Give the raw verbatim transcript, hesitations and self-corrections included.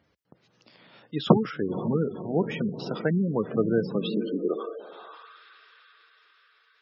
И слушая их, мы, в общем, сохраняем мой прогресс во всех играх.